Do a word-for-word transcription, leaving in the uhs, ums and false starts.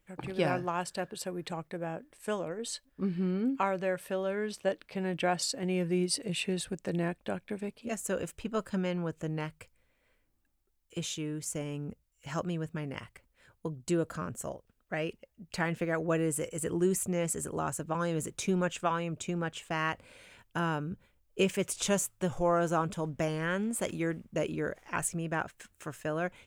With yeah. our last episode, we talked about fillers. Mm-hmm. Are there fillers that can address any of these issues with the neck, Doctor Vicki? Yes. Yeah, so if people come in with the neck issue saying, help me with my neck, we'll do a consult, right? Try and figure out what is it. Is it looseness? Is it loss of volume? Is it too much volume, too much fat? Um, if it's just the horizontal bands that you're that you're asking me about f- for filler,